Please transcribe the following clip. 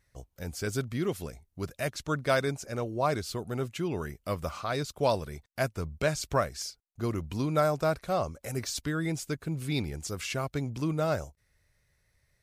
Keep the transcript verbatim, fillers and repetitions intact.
and says it beautifully with expert guidance and a wide assortment of jewelry of the highest quality at the best price. Go to Blue Nile dot com and experience the convenience of shopping Blue Nile.